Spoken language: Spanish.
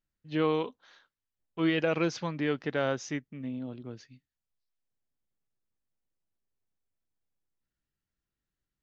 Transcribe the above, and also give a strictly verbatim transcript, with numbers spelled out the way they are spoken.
Yo hubiera respondido que era Sydney o algo así.